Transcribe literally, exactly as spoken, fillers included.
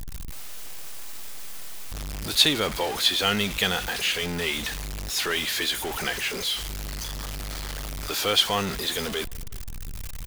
The TiVo box is only going to actually need three physical connections. The first one is going to be